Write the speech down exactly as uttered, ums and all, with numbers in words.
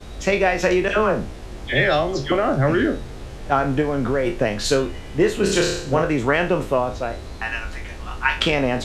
Hey guys, how you doing? Hey Alan, what's going on? How are you? I'm doing great, thanks. So this was just one of these random thoughts I, and I'm thinking, well, I can't answer